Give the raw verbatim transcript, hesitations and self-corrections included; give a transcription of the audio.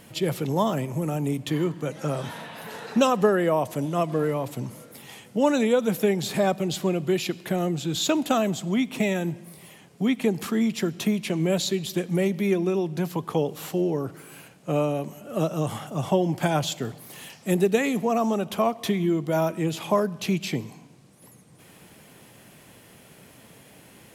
Jeff in line when I need to, but uh, not very often, not very often. One of the other things happens when a bishop comes is sometimes we can we can preach or teach a message that may be a little difficult for uh, a, a home pastor. And today what I'm going to talk to you about is hard teaching.